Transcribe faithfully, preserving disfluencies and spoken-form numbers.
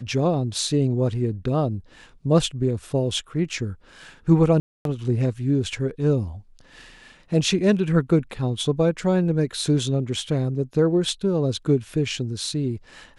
John, seeing what he had done, must be a false creature, who would undoubtedly have used her ill. And she ended her good counsel by trying to make Susan understand that there were still as good fish in the sea